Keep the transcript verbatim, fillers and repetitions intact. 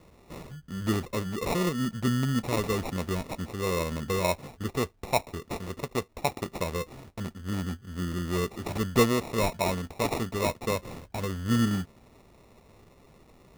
there's a, some of the new translations I've been actually to learn, they are little puppets, and the couple of puppets of it, and it's really, really good. It's been developed by an impressive director, and a really